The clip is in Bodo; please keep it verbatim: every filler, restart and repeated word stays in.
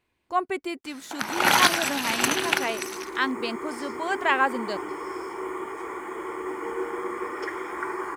कम्पेटिटिभ शुटनि दान होनो हायैनि थाखाय आं बेंकखौ जोबोद रागा जोंदों!